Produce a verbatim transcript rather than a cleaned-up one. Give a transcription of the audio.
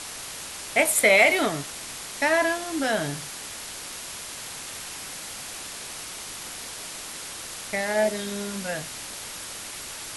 É sério? Caramba! Caramba!